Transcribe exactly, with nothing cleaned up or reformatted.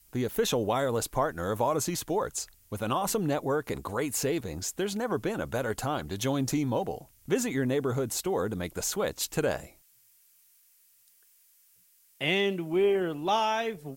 the official wireless partner of Odyssey Sports. With an awesome network and great savings, there's never been a better time to join T-Mobile. Visit your neighborhood store to make the switch today. And we're live.